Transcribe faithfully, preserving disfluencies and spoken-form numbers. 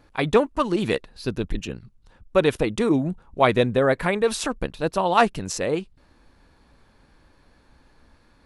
"I don't believe it," said the pigeon. "But if they do, why then they're a kind of serpent, that's all I can say."